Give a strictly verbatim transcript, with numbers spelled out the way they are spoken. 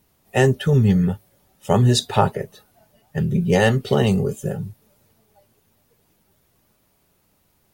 Antumim from his pocket and began playing with them.